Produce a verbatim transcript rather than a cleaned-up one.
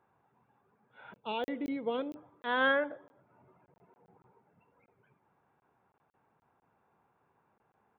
I D one and